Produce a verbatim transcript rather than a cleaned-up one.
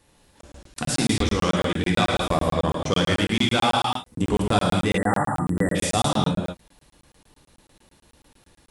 Ah sì, sì, poi c'è una credibilità da farla, però c'è la credibilità di portare l'idea diversa.